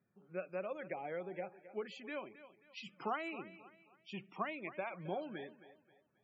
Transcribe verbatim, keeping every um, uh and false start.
that, that other guy or other guy, what is she doing? She's praying. She's praying at that moment.